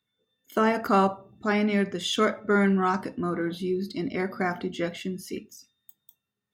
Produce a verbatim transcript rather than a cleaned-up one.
Thiokol pioneered the short-burn rocket motors used in aircraft ejection seats.